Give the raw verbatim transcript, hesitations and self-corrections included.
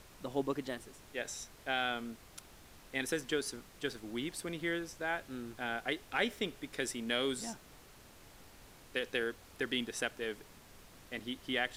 The whole book of Genesis. Yes. Um, and it says Joseph Joseph weeps when he hears that. Mm. Uh, I, I think because he knows yeah. that they're they're being deceptive, and he, he actually